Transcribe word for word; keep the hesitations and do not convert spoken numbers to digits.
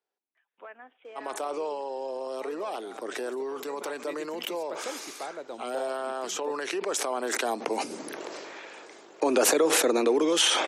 Buonasera. Ha matado il rival perché l'ultimo trenta minuti eh, solo un equipo stava nel campo. Onda Cero, Fernando Burgos.